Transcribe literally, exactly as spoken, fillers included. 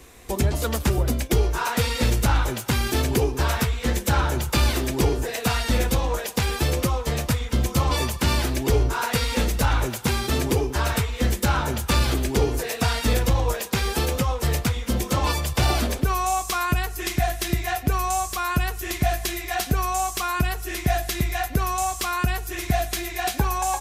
Pónganse más fuerte. Ahí está, el tiburón. Ahí está, el tiburón. Se la llevó el tiburón, el tiburón. El tiburón. Ahí está, el tiburón. Ahí está, el tiburón. Se la llevó el tiburón, el tiburón. No pare, sigue, sigue. No pare, sigue, sigue. No pare, sigue, sigue. No pare, sigue, sigue. No